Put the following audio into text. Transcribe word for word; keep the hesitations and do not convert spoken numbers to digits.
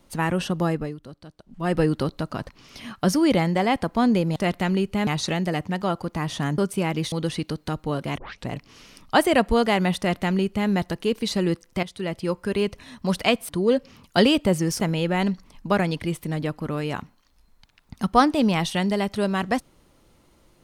város a bajba, jutottat, bajba jutottakat. Az új rendelet, a pandémiát említem, rendelet megalkotásán szociális módosította a polgármester. Azért a polgármestert említem, mert a képviselőtestület jogkörét most egy túl a létező személyben Baranyi Krisztina gyakorolja. A pandémiás rendeletről már beszéltünk,